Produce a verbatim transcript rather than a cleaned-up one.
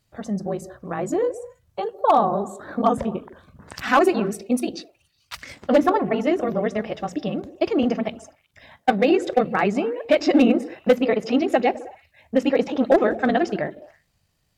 person's voice rises and falls while speaking. How is it used in speech? When someone raises or lowers their pitch while speaking, it can mean different things. A raised or rising pitch means the speaker is changing subjects, the speaker is taking over from another speaker,